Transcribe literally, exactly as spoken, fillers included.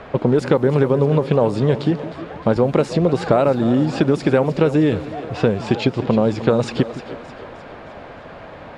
No começo acabamos levando um no finalzinho aqui, mas vamos pra cima dos caras ali e se Deus quiser vamos trazer esse, esse título pra nós e pra nossa equipe.